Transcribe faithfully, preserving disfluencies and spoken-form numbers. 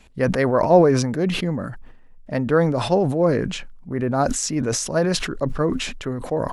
Yet they were always in good humor, and during the whole voyage we did not see the slightest approach to a quarrel.